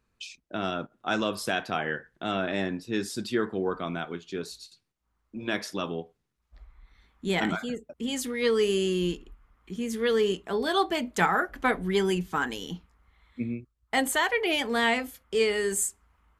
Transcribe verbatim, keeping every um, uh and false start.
Uh, I love satire, uh, and his satirical work on that was just next level. I'm Yeah, not, he's he's really he's really a little bit dark, but really funny. Mhm. And Saturday Night Live is